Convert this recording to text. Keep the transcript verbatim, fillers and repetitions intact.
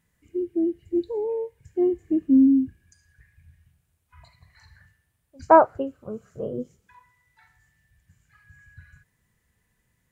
About three forty-three.